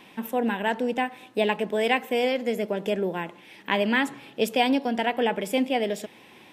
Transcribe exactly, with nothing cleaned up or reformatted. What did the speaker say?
una forma gratuita y a la que poder acceder desde cualquier lugar. Además, este año contará con la presencia de los